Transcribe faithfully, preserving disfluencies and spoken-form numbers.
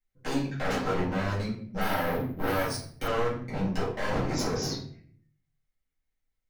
Big Albemarle now was turned into offices.